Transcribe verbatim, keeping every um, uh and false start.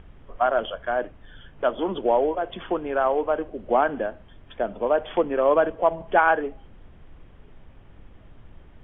vara zvakare. Tazonzwawo vatifonerawo vari kuGwanda, tikanzwa vatifonerawo vari kwaMutare.